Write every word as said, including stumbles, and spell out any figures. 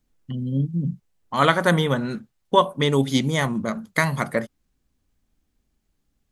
อืมอ๋อแล้วก็จะมีเหมือนพวกเมนูพรีเมียมแบบกั้งผัดกะทิ